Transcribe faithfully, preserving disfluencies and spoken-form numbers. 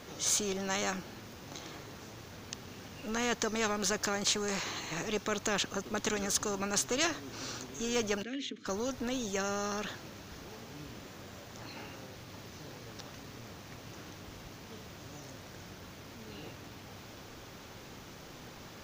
сильная. На этом я вам заканчиваю репортаж от Матрёнинского монастыря. И едем дальше в Холодный Яр.